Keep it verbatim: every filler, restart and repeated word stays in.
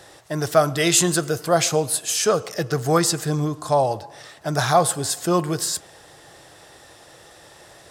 And the foundations of the thresholds shook at the voice of him who called, and the house was filled with smoke.